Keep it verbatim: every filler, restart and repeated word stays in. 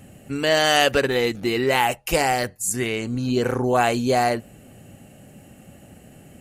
membre de l'Académie royale.